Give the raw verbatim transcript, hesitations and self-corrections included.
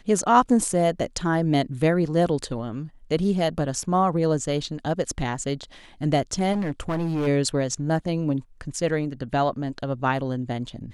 He has often said that time meant very little to him, that he had but a small realization of its passage, and that ten or twenty years were as nothing when considering the development of a vital invention.